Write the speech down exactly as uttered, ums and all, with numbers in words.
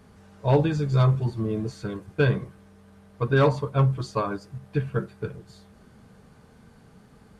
All these examples mean the same thing, but they also emphasize different things.